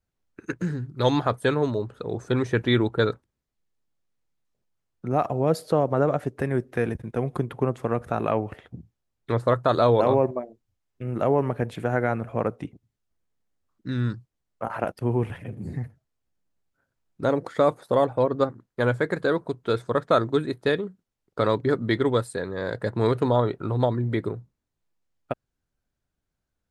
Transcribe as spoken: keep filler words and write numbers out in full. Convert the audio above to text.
ان هم حابسينهم ومس- وفيلم شرير وكده. لا هو لسه ما ده بقى في التاني والتالت، انت ممكن تكون اتفرجت على الاول. انا اتفرجت على الاول، اه. الاول ما مم، الاول ما كانش فيه حاجه عن الحوارات دي. امم. ما حرقتهولك. لا انا ما كنتش عارف بصراحه الحوار ده. يعني انا فاكر تقريبا كنت اتفرجت على الجزء التاني. كانوا بي- بيجروا بس، يعني كانت مهمتهم عم- ان هم عاملين بيجروا.